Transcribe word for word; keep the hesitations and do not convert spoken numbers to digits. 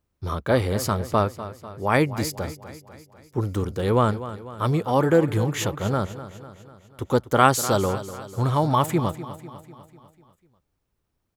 म्हाका हें सांगपाक वायट दिसता, पूण दुर्दैवान आमी ऑर्डर घेवंक शकनात. तुका त्रास जालो म्हूण हांव माफी मागतां.